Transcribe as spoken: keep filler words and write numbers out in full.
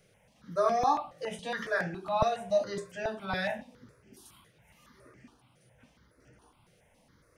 the straight line, because the straight line